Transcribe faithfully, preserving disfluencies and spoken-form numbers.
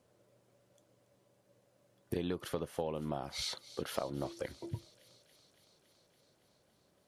They looked for the fallen mass, but found nothing.